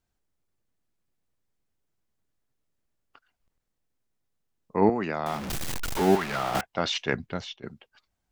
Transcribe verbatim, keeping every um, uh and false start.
Oh ja, oh ja, das stimmt, das stimmt.